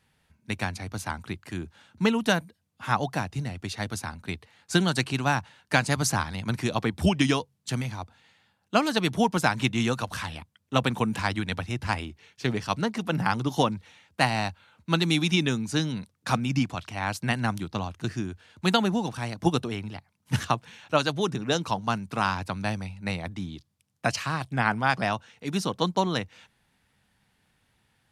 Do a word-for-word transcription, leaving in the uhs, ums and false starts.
ในการใช้ภาษาอังกฤษคือไม่รู้จะหาโอกาสที่ไหนไปใช้ภาษาอังกฤษซึ่งเราจะคิดว่าการใช้ภาษาเนี่ยมันคือเอาไปพูดเยอะๆใช่ไหมครับแล้วเราจะไปพูดภาษาอังกฤษเยอะๆกับใครอะเราเป็นคนไทยอยู่ในประเทศไทยใช่ไหมครับนั่นคือปัญหาของทุกคนแต่มันจะมีวิธีหนึ่งซึ่งคำนี้ดีพอดแคสต์แนะนำอยู่ตลอดก็คือไม่ต้องไปพูดกับใครพูดกับตัวเองนี่แหละนะครับเราจะพูดถึงเรื่องของมันตราจำได้ไหมในอดีตแต่ชาตินานมากแล้วเอพิโซดต้นๆเลย